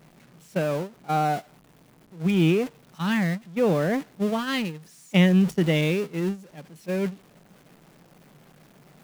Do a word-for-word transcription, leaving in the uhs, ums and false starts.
So, uh, we are your wives. And today is episode